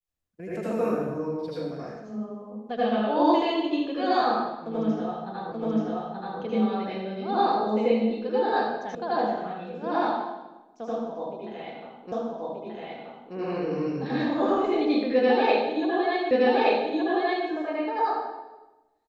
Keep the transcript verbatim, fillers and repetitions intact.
成り立たないほどじゃない。そう。だからオーセンティックな、その人は、あの、その人は、あの、沖縄伝統人は、オーセンティックな茶かジャパニーズは、ちょっと、みたいな。ちょっと、みたいな。うんうん。オーセンティックがない、インドネックがない、インドネックされた